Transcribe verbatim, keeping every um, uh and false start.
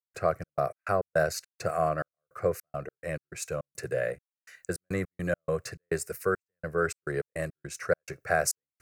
talking about how best to honor our co-founder, Andrew Stone, today. As many of you know, today is the first anniversary of Andrew's tragic passing